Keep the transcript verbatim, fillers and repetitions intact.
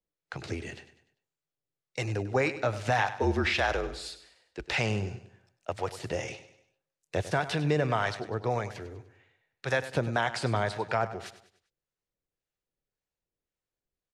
completed. And the weight of that overshadows the pain of what's today. That's not to minimize what we're going through, but that's to maximize what God will